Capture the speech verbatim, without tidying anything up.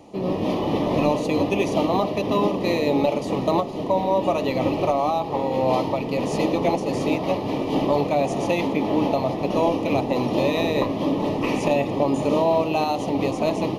Lo sigo utilizando más que todo porque me resulta más cómodo para llegar al trabajo o a cualquier sitio que necesite, aunque a veces se dificulta más que todo porque la gente se descontrola, se empieza a desesperar.